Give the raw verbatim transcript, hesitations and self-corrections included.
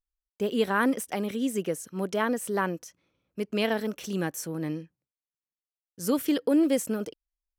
Der Iran ist ein riesiges, modernes Land mit mehreren Klimazonen. So viel Unwissen und